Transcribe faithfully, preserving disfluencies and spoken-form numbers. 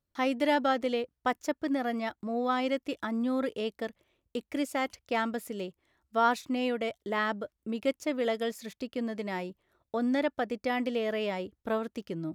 ഹൈദരാബാദിലെ പച്ചപ്പ് നിറഞ്ഞ മൂവായിരത്തി അഞ്ഞൂറ് ഏക്കർ ഇക്രിസാറ്റ് ക്യാമ്പസിലെ വാർഷ്നെയുടെ ലാബ് മികച്ച വിളകൾ സൃഷ്ടിക്കുന്നതിനായി ഒന്നര പതിറ്റാണ്ടിലേറെയായി പ്രവർത്തിക്കുന്നു.